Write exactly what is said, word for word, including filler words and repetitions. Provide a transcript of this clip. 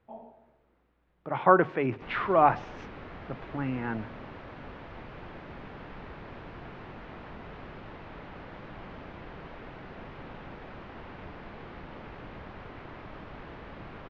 But a heart of faith trusts the plan.